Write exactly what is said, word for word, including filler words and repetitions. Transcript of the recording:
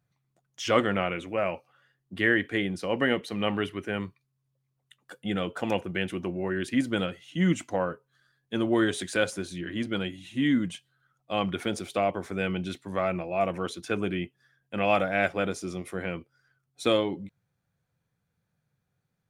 juggernaut as well, Gary Payton. So I'll bring up some numbers with him, you know, coming off the bench with the Warriors. He's been a huge part in the Warriors' success this year. He's been a huge um, defensive stopper for them and just providing a lot of versatility and a lot of athleticism for him. So